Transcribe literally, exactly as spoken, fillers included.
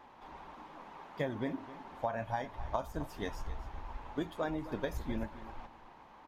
Kelvin, Fahrenheit or Celsius? Which one is the best unit?